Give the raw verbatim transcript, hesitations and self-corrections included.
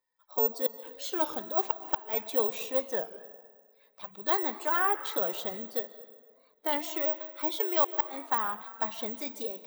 猴子试了很多方法来救狮子，他不断地抓扯绳子，但是还是没有办法把绳子解